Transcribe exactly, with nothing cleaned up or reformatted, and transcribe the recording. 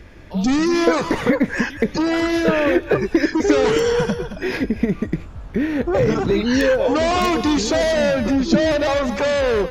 Oh. Damn! Damn! Hey, no, Deshaun! Deshaun, that was good!